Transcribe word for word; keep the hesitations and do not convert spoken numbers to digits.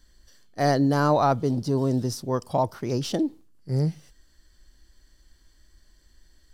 And now I've been doing this work called creation. Mm-hmm.